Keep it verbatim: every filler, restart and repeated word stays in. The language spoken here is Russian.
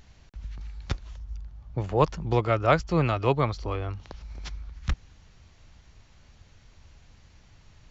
Вот благодарствую на добром слове.